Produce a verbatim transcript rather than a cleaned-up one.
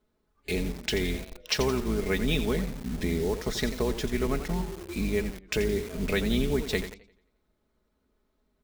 entre Cholgo y Reñihue de otros ciento ocho kilómetros y entre Reñihue y Chay